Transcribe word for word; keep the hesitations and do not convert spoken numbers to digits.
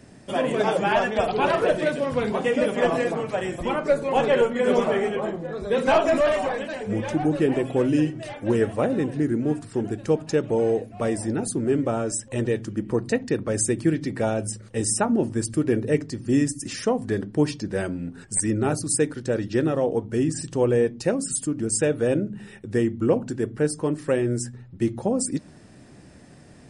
Mutubuki and a colleague were violently removed from the top table by ZINASU members and had to be protected by security guards as some of the student activists shoved and pushed them. ZINASU Secretary General Obey Sitole tells Studio seven they blocked the press conference because it